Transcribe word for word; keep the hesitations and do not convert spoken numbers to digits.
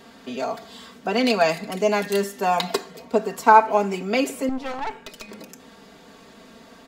y'all. But anyway, and then I just um, put the top on the mason jar.